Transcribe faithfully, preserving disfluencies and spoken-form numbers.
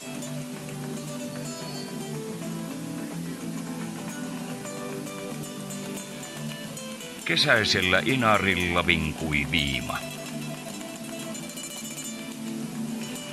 Kesäisellä inarilla vinkui viima.